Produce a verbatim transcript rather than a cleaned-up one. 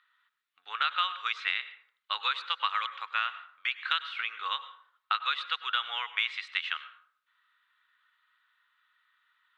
বোনাকাউড হৈছে অগস্ত্য পাহাৰত থকা বিখ্যাত শৃংগ আগস্ত্যকুডামৰ বেছ ষ্টেচন।